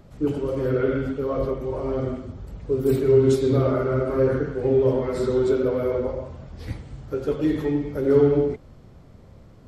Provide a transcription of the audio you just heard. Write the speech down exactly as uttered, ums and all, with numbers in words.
يقرأ فيها العلم، قراءة القرآن والذكر والاجتماع على ما يحبه الله عز وجل ويرضى. ألتقيكم اليوم